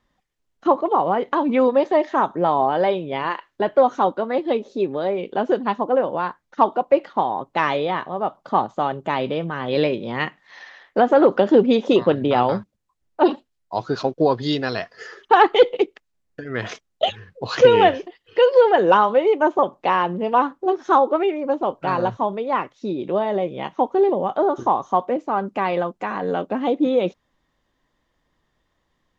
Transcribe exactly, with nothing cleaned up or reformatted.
เขาก็บอกว่าเอ้ายูไม่เคยขับหรออะไรอย่างเงี้ยแล้วตัวเขาก็ไม่เคยขี่เว้ยแล้วสุดท้ายเขาก็เลยบอกว่าเขาก็ไปขอไกด์อะว่าแบบขอซ้อนไกด์ได้ไหมอะไรอย่างเงี้ยแล้วสรุปก็คือพี่ขี่อ๋อคนเดียว อ๋อคือเขากลัวพี่นั่นแหละใช่ใช่ไหมโอเคคือเหมือนก็คือเหมือนเราไม่มีประสบการณ์ใช่ปะแล้วเขาก็ไม่มีประสบการณ์แล้วเขาอ่าไม่อยากขี่ด้วยอะไรอย่างเงี้ยเขาก็เลยบอกว่าเออขอเขาไปซ้อนไกด์แล้วกันแล้วก็ให้พี่